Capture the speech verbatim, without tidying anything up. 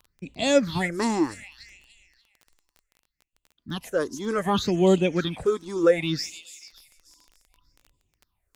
The everyman. That's the universal word that would include you ladies.